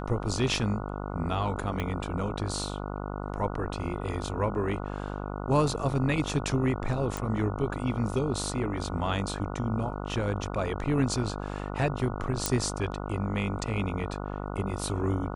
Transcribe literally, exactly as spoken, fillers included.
proposition, now coming into notice, property is robbery, was of a nature to repel from your book even those serious minds who do not judge by appearances, had you persisted in maintaining it in its rude